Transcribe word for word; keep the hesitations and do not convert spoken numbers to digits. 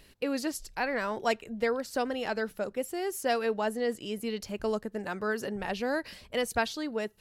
it was just, I don't know, like there were so many other focuses. So it wasn't as easy to take a look at the numbers and measure. And especially with